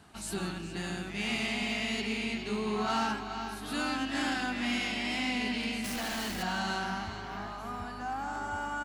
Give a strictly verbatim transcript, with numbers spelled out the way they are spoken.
सुन मेरी दुआ सुन मेरी सदा।